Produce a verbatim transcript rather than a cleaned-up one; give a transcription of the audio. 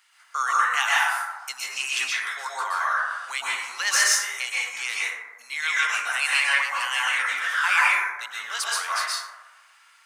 or an F in the agent report card when you list it and you get nearly ninety-nine point nine or even higher than your list price.